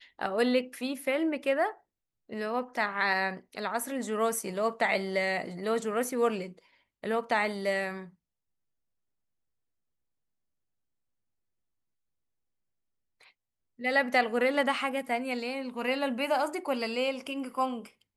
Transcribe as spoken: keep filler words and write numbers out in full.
اقول لك في فيلم كده اللي هو بتاع آه، العصر الجراسي، اللي هو بتاع ال- اللي هو جراسي وورلد، اللي هو بتاع ال لا لا، بتاع الغوريلا ده حاجة تانية، اللي هي الغوريلا البيضاء قصدك ولا اللي هي الكينج كونج؟